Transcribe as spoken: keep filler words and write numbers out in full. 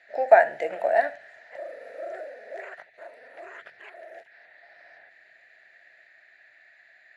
복구가 안 된 거야?